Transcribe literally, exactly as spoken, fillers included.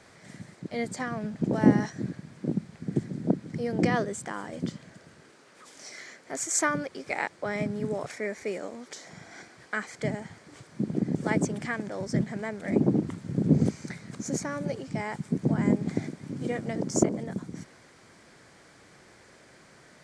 in a town where a young girl has died. That's the sound that you get when you walk through a field after lighting candles in her memory. It's the sound that you get when you don't notice it enough.